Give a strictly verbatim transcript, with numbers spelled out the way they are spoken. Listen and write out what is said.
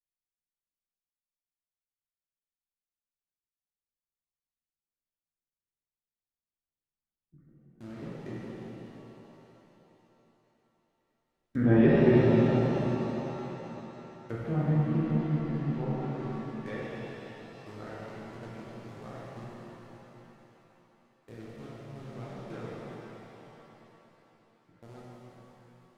Daí é treta, né? Eu tenho um amigo que tem, tem boa ideia de usar aplicativo no celular, né? E aí pode levar dela. Então,